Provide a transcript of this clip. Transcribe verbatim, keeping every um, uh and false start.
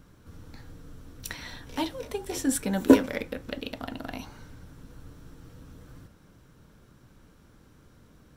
I don't think this is going to be a very good video anyway.